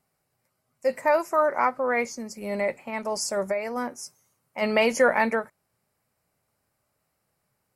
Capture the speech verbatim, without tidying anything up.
The Covert Operations Unit handles surveillance and major undercover